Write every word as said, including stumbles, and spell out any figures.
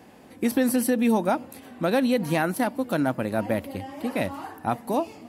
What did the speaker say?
इस पेंसिल से भी होगा, मगर ये ध्यान से आपको करना पड़ेगा बैठ के, ठीक है। आपको